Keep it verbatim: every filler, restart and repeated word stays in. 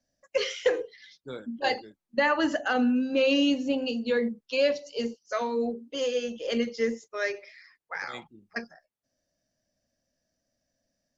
Good, but good. That was amazing. Your gift is so big, and it just like, wow. Thank you.